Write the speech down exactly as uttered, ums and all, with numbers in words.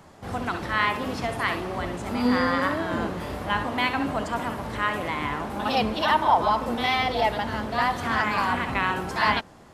คนหนองคายที่มีเชื้อสายยวนใช่ไหมคะแล้วคุณแม่ก็เป็นคนชอบทำกับข้าวอยู่แล้วเห็นที่อ้ำบอกว่าคุณแม่เรียนมาทางด้านชาติกรรม